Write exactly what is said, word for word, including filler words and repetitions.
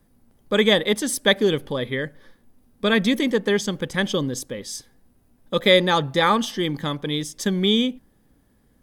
But again, it's a speculative play here, but I do think that there's some potential in this space. Okay, now downstream companies, to me,